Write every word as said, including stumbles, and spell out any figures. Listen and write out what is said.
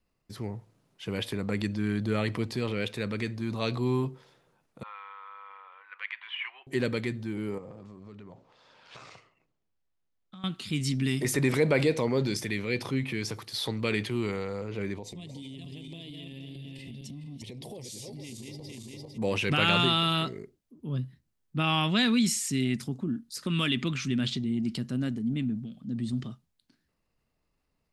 C'est tout, hein. J'avais acheté la baguette de, de Harry Potter, j'avais acheté la baguette de Drago, euh, la baguette de Suro et la baguette de euh, Voldemort. Incrédible. Et c'était des vraies baguettes en mode, c'était les vrais trucs, euh, ça coûtait soixante balles et tout, euh, j'avais dépensé. Ouais, des vrais bails, euh, putain. J'aime trop, bon, j'avais pas Bah, gardé. euh, ouais. Bah, ouais, oui, c'est trop cool. C'est comme moi à l'époque, je voulais m'acheter des, des katanas d'animé, mais bon, n'abusons pas.